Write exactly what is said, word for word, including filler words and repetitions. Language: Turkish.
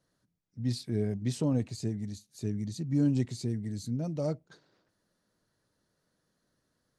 Biz e, bir sonraki sevgilisi, sevgilisi bir önceki sevgilisinden daha